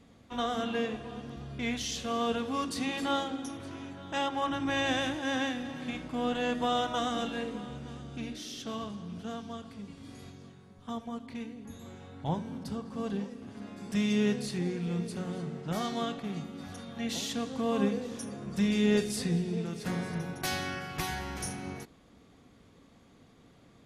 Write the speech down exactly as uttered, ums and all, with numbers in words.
ঈশ্বর বুঝি না এমন মেয়ে কি করে বানালে ঈশ্বর আমাকে আমাকে অন্ধ করে দিয়েছিল চাঁদ আমাকে নিঃস্ব করে দিয়েছিল চাঁদ।